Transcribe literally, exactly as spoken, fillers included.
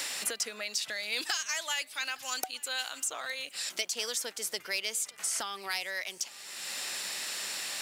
It's too mainstream. I like pineapple on pizza. I'm sorry. That Taylor Swift is the greatest songwriter and